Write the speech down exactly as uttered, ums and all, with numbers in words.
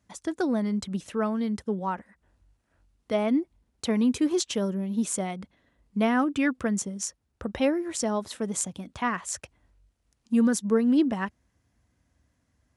rest of the linen to be thrown into the water. Then, turning to his children, he said, "Now, dear princes, prepare yourselves for the second task. You must bring me back